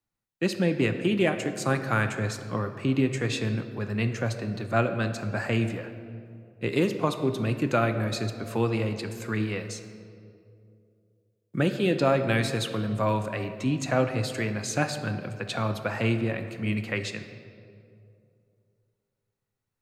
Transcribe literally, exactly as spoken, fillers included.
This may be a pediatric psychiatrist or a pediatrician with an interest in development and behavior. It is possible to make a diagnosis before the age of three years. Making a diagnosis will involve a detailed history and assessment of the child's behavior and communication.